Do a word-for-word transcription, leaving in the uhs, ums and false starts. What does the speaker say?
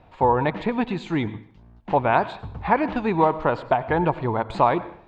for an activity stream. For that, head into the WordPress backend of your website